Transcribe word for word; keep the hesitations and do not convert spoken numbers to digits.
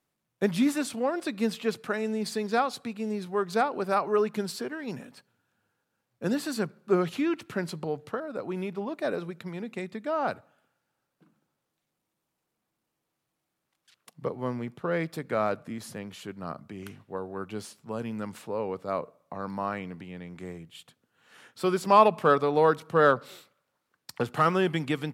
And Jesus warns against just praying these things out, speaking these words out without really considering it. And this is a, a huge principle of prayer that we need to look at as we communicate to God. But when we pray to God, these things should not be where we're just letting them flow without our mind being engaged. So this model prayer, the Lord's Prayer, has primarily been given